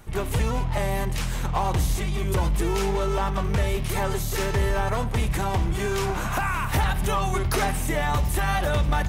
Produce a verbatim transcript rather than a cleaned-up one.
of you and all the shit you don't do. Well, I'ma make hella sure that I don't become you. I have no regrets, yeah, I'll tie up my